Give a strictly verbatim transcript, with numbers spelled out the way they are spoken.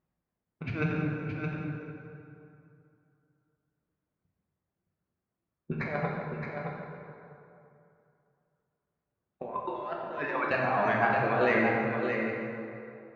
ผมก็กลัวว่าตัวเดียวมันจะเหงาไงฮะผมก็เลยผมก็เลย